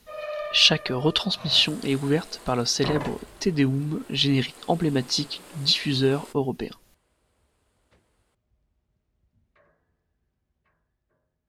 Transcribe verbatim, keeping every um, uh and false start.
Chaque retransmission est ouverte par le célèbre Te Deum, générique emblématique du diffuseur européen.